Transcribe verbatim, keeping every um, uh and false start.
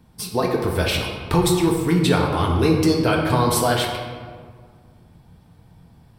Like a professional. Post your free job on linkedin dot com slash